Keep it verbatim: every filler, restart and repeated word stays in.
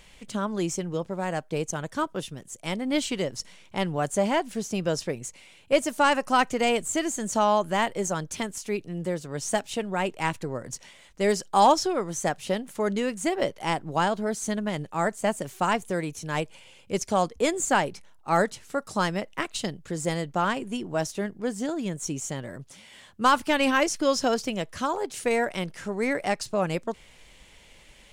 Tom Leeson will provide updates on accomplishments and initiatives and what's ahead for Steamboat Springs. It's at five o'clock today at Citizens Hall. That is on tenth Street, and there's a reception right afterwards. There's also a reception for a new exhibit at Wild Horse Cinema and Arts. That's at five thirty tonight. It's called Insight, Art for Climate Action, presented by the Western Resiliency Center. Moffat County High School is hosting a college fair and career expo on April